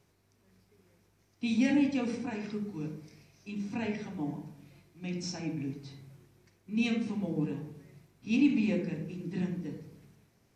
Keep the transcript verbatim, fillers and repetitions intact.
Die Here het jou vrygekoop en vrygemaak met sy bloed. Neem vanmôre hierdie beker en drink dit